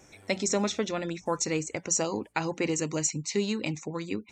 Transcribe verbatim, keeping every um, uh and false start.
Thank you so much for joining me for today's episode. I hope it is a blessing to you and for you.